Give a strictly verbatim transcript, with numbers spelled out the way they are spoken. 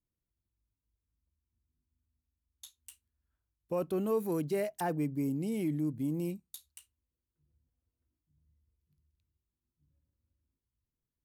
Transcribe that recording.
Porto-Novo jẹ́ agbègbè ní ìlú Benin.